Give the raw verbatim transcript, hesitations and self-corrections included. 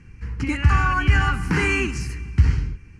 Get on your feet.